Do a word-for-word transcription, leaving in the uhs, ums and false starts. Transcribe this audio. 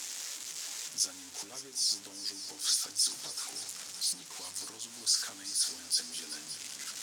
Zanim kulawiec zdążył powstać z upadku, znikła w rozbłyskanej słońcem zieleni.